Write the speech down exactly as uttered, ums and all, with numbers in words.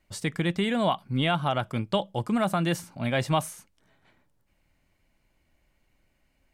してくれているのは宮原くんと奥村さんです。お願いします。